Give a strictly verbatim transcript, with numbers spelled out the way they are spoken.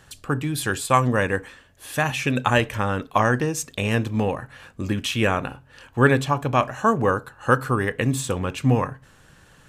producer, songwriter, fashion icon, artist, and more, Luciana. We're going to talk about her work, her career, and so much more.